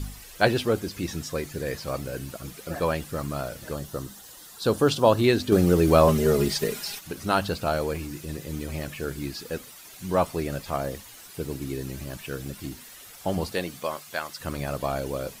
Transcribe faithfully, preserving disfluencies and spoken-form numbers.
I just wrote this piece in Slate today, so I'm I'm, I'm going from uh, going from. So first of all, he is doing really well in the early states, but it's not just Iowa. He, in, in New Hampshire, he's at roughly in a tie for the lead in New Hampshire, and if he almost any bounce coming out of Iowa